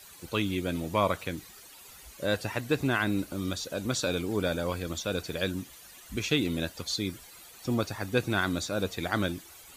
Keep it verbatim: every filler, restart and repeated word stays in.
طيبا مباركا. تحدثنا عن المسألة الأولى لا وهي مسألة العلم بشيء من التفصيل، ثم تحدثنا عن مسألة العمل